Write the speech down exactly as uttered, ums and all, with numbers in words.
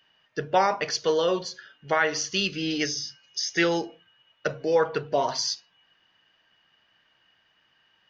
The bomb explodes while Stevie is still aboard the bus.